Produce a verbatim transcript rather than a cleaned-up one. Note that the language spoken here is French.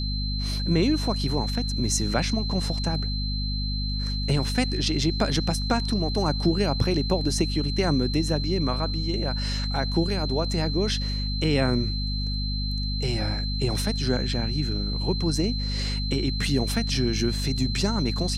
Mais une fois qu'ils voient, en fait, mais c'est vachement confortable. Et en fait, j'ai, j'ai pas, je passe pas tout mon temps à courir après les portes de sécurité, à me déshabiller, me rhabiller, à, à courir à droite et à gauche. Et, euh, et, euh, et en fait, je, j'arrive reposé. Et, et puis, en fait, je, je fais du bien à mes consciences.